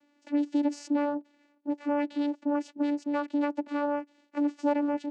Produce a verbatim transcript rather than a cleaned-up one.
Three feet of snow, with hurricane force winds knocking out the power, and the flood emergency.